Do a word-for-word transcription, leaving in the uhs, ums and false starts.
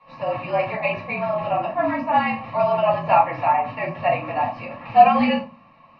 So if you like your ice cream a little bit on the firmer side or a little bit on the softer side, there's a setting for that too. Not only does